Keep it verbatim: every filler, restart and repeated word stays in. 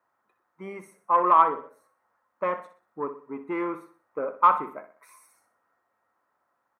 these outliers that would reduce the artifacts.